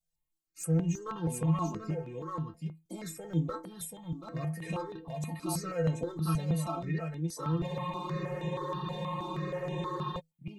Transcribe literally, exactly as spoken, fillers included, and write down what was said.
Sonucundan mı? Sonra anlatayım. Oluyor, onu anlatayım. En sonunda, en sonunda artık abi artık ısrareden on tane misafiri, tane misafiri.